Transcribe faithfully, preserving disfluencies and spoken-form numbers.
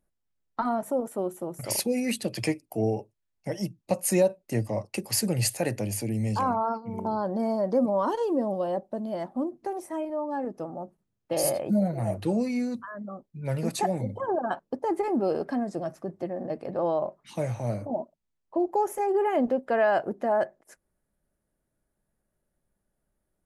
ああ、そうそうそうなんかそう。そういう人って結構、なんか一発屋っていうか、結構すぐに廃れたりするイメージあるんですけど、ああね、でも、あいみょんはやっぱね、本当に才能があると思っていて、そうなんや。どういう、あの、何が違歌、歌うの？は、歌全部彼女が作ってるんだけど、はいはもう、高校生ぐらいの時から歌